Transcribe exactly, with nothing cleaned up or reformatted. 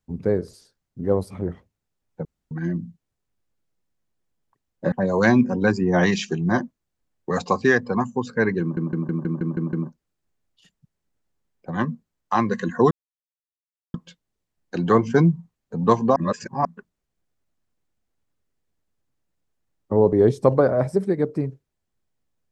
ممتاز، إجابة صحيحة. تمام. الحيوان الذي يعيش في الماء ويستطيع التنفس خارج الماء. تمام. عندك الحوت، الدولفين، الضفدع. هو بيعيش، طب احذف لي إجابتين.